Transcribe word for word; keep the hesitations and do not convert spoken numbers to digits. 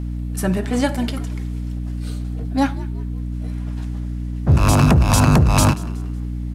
Ça me fait plaisir, t'inquiète. Viens.